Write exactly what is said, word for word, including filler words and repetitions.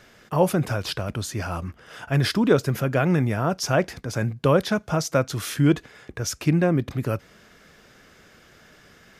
Aufenthaltsstatus sie haben. Eine Studie aus dem vergangenen Jahr zeigt, dass ein deutscher Pass dazu führt, dass Kinder mit Migration